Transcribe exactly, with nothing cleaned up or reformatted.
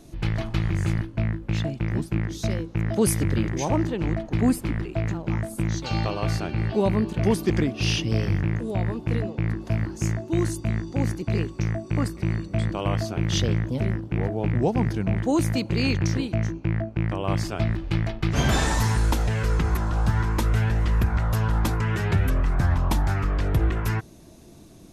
Pusti priču. U ovom trenutku. Pusti priču. Talasaj. U ovom trenutku. Pusti priču. Šet. U ovom trenutku. Talasaj. Pusti. Pusti priču. Pusti priču. Talasaj. Šetnja. U ovom, u ovom trenutku. Pusti priču. Priču. Talasaj.